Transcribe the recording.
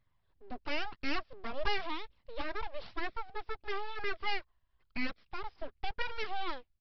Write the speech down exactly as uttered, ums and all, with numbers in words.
दुकान आज बंद आहे यावर विश्वासच बसत नाहीये माझा. आज तर सुट्टी पण नाही.